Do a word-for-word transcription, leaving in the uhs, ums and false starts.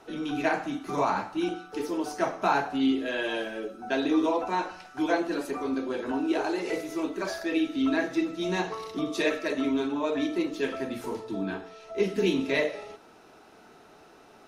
immigrati croati che sono scappati eh, dall'Europa durante la seconda guerra mondiale e si sono trasferiti in Argentina in cerca di una nuova vita, in cerca di fortuna. E il Trinche